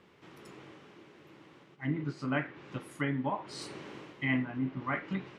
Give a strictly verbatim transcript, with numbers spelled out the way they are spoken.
I need to select the frame box and I need to right click